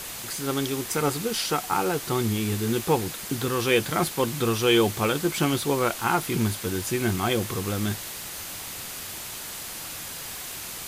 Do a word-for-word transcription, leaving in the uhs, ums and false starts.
Akcyza będzie coraz wyższa, ale to nie jedyny powód. Drożeje transport, drożeją palety przemysłowe, a firmy spedycyjne mają problemy